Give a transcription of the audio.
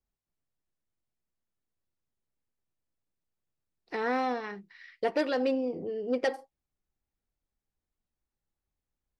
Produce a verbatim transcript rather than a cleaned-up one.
À, là tức là mình mình tập